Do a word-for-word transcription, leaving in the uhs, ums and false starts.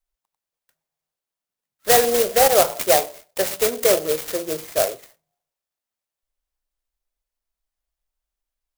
Fel nifer o osiaith, does dim dewis o ieithoedd.